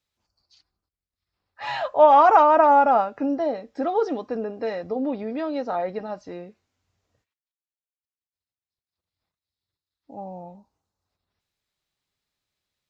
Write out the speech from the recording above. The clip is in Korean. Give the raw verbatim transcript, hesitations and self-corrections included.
어, 알아, 알아, 알아. 근데 들어보진 못했는데 너무 유명해서 알긴 하지. 어,